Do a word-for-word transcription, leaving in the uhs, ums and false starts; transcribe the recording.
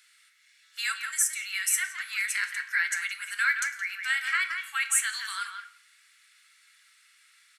He opened the studio several years after graduating with an art degree, but hadn't quite settled on